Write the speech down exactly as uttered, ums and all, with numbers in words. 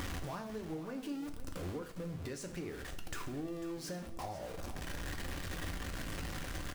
While they were winking, the workmen disappeared, tools and all.